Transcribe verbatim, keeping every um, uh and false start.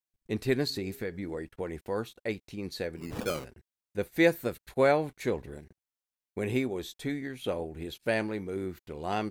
In Tennessee, February twenty-first, eighteen seventy-seven, the fifth of twelve children. When he was two years old, his family moved to Lime